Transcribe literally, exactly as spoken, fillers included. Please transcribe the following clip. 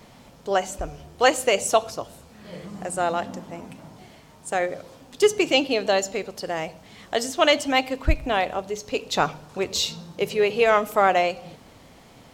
bless them. Bless their socks off, as I like to think. So just be thinking of those people today. I just wanted to make a quick note of this picture, which, if you were here on Friday,